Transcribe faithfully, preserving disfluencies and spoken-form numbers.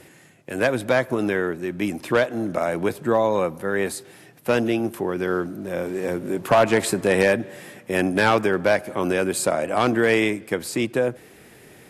And that was back when they're, they're being threatened by withdrawal of various funding for their uh, uh, projects that they had. And now they're back on the other side. Andre Kavsita